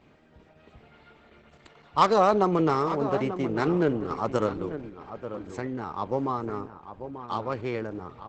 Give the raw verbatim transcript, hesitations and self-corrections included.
ಆಗ ನಮ್ಮನ್ನ ಒಂದು ರೀತಿ ನನ್ನನ್ನ ಅದರಲ್ಲೂ ಸಣ್ಣ ಅವಮಾನ ಅವಹೇಳನ